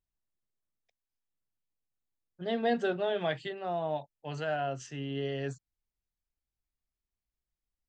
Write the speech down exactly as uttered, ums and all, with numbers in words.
No inventes, no me imagino, o sea, si es,